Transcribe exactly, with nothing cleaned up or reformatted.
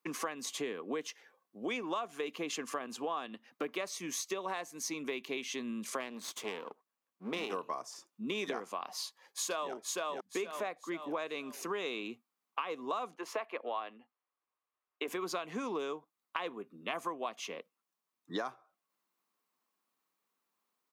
Friends two, which we loved Vacation Friends one, but guess who still hasn't seen Vacation Friends two? Me. Neither of us. Neither yeah. of us. So, yeah. so yeah. Big so, Fat Greek so, Wedding so. three, I loved the second one. If it was on Hulu, I would never watch it. Yeah.